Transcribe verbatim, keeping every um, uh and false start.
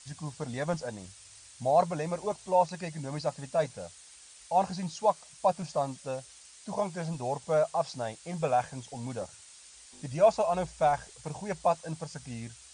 risiko vir lewens in nie, maar belemmer ook plaaslike ekonomiese aktiwiteite, aangesien swak padtoestande, toegang tussen dorpe afsny en beleggings ontmoedig. Die D A sal aanhou veg vir goeie padinfrastruktuur